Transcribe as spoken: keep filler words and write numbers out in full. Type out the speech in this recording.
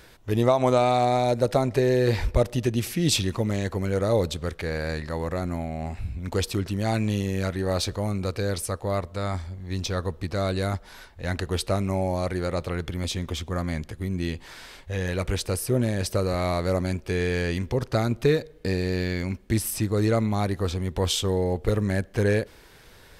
Venivamo da, da tante partite difficili come, come l'era oggi, perché il Gavorrano in questi ultimi anni arriva a seconda, terza, quarta, vince la Coppa Italia e anche quest'anno arriverà tra le prime cinque sicuramente, quindi eh, la prestazione è stata veramente importante e un pizzico di rammarico, se mi posso permettere.